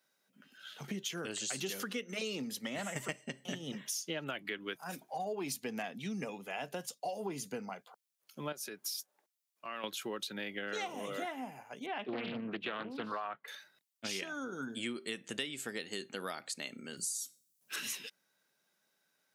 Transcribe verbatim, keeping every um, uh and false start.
Don't be a jerk. Just I just joke. forget names, man. I forget names. Yeah, I'm not good with. I've always been that. You know that. That's always been my problem. Unless it's Arnold Schwarzenegger. Yeah, or yeah, yeah. Dwayne the Johnson Rock. Oh, yeah. Sure. You it, the day you forget hit the Rock's name is.